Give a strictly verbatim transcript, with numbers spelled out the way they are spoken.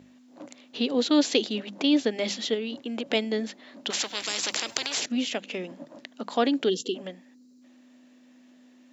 He also said he retains the necessary independence to supervise the company's restructuring, according to the statement.